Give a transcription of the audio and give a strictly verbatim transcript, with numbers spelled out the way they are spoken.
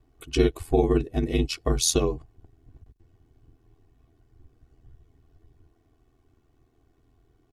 Jerk forward an inch or so.